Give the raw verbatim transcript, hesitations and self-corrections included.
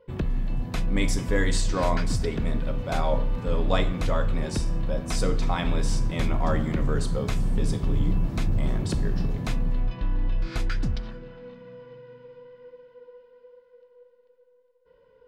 makes a very strong statement about the light and darkness that's so timeless in our universe, both physically and spiritually.